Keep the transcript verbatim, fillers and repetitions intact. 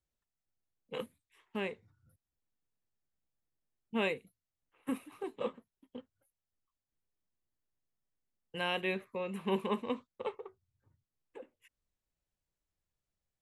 はい。はい。なるほど。